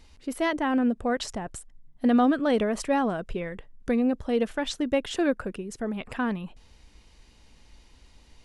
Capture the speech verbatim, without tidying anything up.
She sat down on the porch steps, and a moment later Estrella appeared, bringing a plate of freshly baked sugar cookies from Aunt Connie.